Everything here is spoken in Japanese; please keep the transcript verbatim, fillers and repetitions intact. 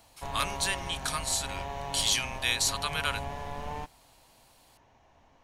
安全に関する基準で定められ